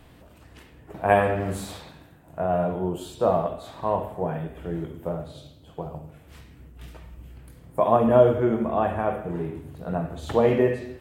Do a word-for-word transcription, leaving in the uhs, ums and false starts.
And uh, we'll start halfway through verse twelve. For I know whom I have believed, and am persuaded